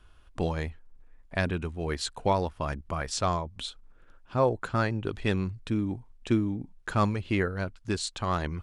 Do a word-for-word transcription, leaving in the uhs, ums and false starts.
"Boy," added a voice qualified by sobs, "how kind of him to, to come here at this time."